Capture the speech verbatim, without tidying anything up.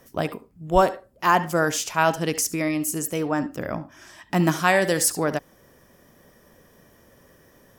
like what adverse childhood experiences they went through. And the higher their score, the